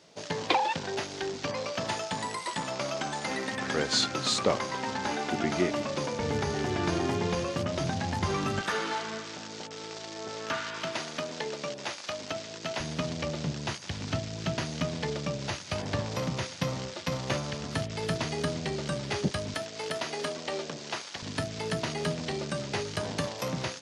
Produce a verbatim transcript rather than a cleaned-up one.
Press start to begin.